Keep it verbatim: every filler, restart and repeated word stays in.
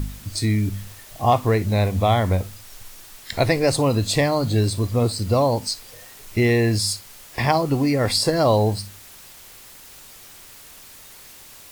to operate in that environment. I think that's one of the challenges with most adults is how do we ourselves